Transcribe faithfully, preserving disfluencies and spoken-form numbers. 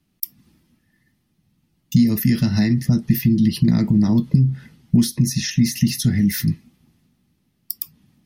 Die auf ihrer Heimfahrt befindlichen Argonauten wussten sich schließlich zu helfen.